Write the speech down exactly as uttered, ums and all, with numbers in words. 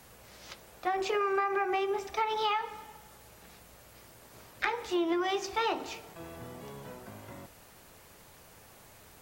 Don't you remember me, Miss Cunningham? I'm Jean Louise Finch.